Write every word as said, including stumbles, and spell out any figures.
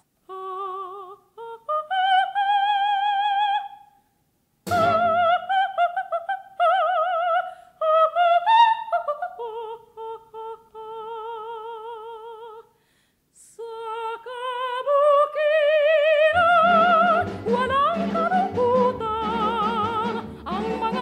Walang